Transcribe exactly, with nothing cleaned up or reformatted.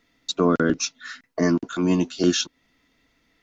storage, and communication